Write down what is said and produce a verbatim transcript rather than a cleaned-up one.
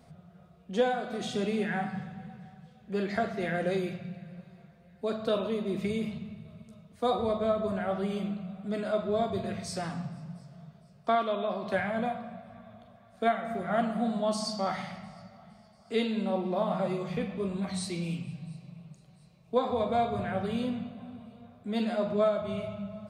جاءت الشريعة بالحث عليه والترغيب فيه، فهو باب عظيم من أبواب الإحسان. قال الله تعالى: فاعف عنهم واصفح إن الله يحب المحسنين. وهو باب عظيم من أبواب